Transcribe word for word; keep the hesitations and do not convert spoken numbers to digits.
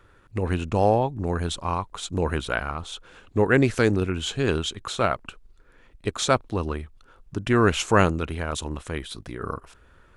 nor his dog, nor his ox, nor his ass, nor anything that is his except, except Lily, the dearest friend that he has on the face of the earth.